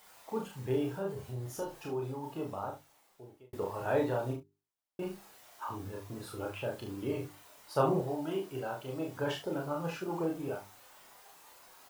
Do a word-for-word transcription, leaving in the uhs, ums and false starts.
कुछ बेहद हिंसक चोरियों के बाद उनके दोहराए जाने के हमने अपनी सुरक्षा के लिए समूहों में इलाके में गश्त लगाना शुरू कर दिया।